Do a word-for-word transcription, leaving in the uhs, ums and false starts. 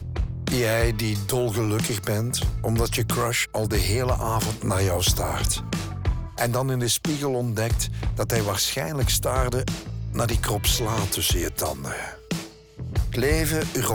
Jij die dolgelukkig bent omdat je crush al de hele avond naar jou staart. En dan in de spiegel ontdekt dat hij waarschijnlijk staarde naar die krop sla tussen je tanden. Het leven